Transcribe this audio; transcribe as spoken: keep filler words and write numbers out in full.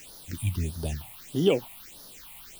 időkben. Jó.